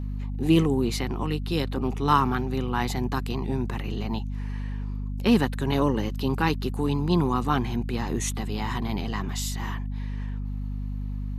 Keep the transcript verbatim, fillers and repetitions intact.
Viluisen oli kietonut laamanvillaisen takin ympärilleni. Eivätkö ne olleetkin kaikki kuin minua vanhempia ystäviä hänen elämässään?